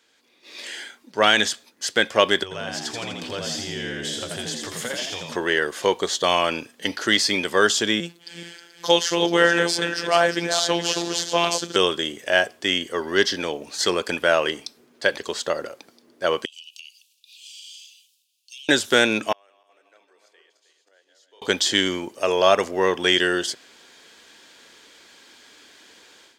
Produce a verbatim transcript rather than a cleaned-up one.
Brian has spent probably the last twenty plus years of his professional career focused on increasing diversity, cultural awareness, and driving social responsibility at the original Silicon Valley technical startup. That would be. Brian has been on a number of stages, right? He's spoken to a lot of world leaders.